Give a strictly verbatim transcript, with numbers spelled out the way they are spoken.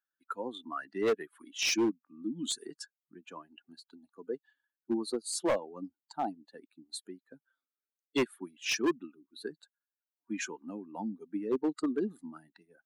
"Because, my dear, if we should lose it," rejoined Mister Nickleby, who was a slow and time-taking speaker, "if we should lose it, we shall no longer be able to live, my dear."